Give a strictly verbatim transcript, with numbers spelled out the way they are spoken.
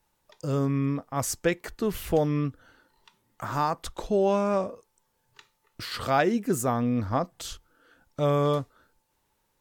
ähm, Aspekte von Hardcore-Schreigesang hat, äh,